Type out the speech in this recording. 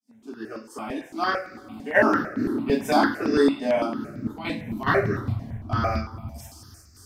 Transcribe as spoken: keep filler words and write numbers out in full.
to the hillside. It's not barren. It's actually uh, quite vibrant. Uh,